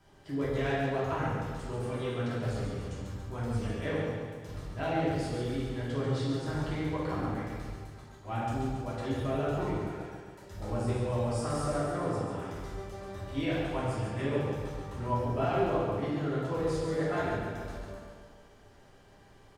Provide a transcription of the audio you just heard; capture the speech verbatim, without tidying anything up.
kiwajali wa ardhi tunaofanyia matangazo yetu. Kuanzia leo, idara ya Kiswahili inatoa heshima zake kwa kamwe, watu wa taifa la Korea, kwa wazee wao wa sasa na wa zamani. Pia kuanzia leo, tunawakubali wa Korea na Torres Korea Island